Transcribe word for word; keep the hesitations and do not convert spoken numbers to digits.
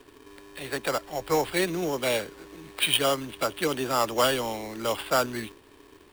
Exactement. On peut offrir, nous, ben, plusieurs municipalités ont des endroits, ils ont leur salle